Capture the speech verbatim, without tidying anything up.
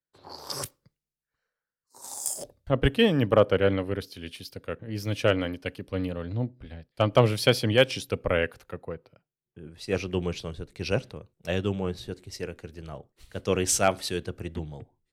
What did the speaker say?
А прикинь, они брата реально вырастили чисто как... Изначально они так и планировали. Ну, блядь. Там, там же вся семья чисто проект какой-то. Все же думают, что он все-таки жертва. А я думаю, он все-таки серый кардинал, который сам все это придумал.